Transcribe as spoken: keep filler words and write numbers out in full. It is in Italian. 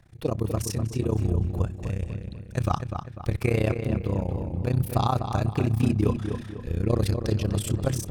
tu la puoi far sentire ovunque e, e va, va, perché è appunto ben fatta, anche il video, eh, loro si atteggiano super